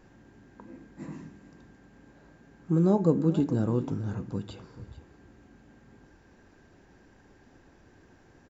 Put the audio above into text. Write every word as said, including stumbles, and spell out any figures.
много будет народу на работе